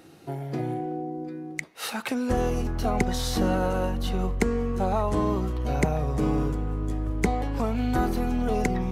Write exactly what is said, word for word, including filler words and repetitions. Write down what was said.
If I could lay down beside you, I would, I would. When nothing really